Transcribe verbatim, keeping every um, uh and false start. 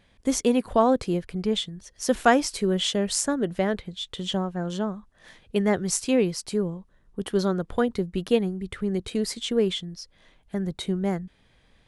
This inequality of conditions sufficed to assure some advantage to Jean Valjean in that mysterious duel which was on the point of beginning between the two situations and the two men.